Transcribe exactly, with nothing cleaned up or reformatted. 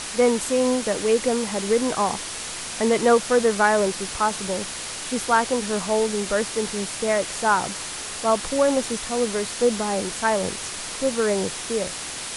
Then, seeing that Wakem had ridden off, and that no further violence was possible, she slackened her hold and burst into hysteric sobs, while poor Missus Tulliver stood by in silence, quivering with fear.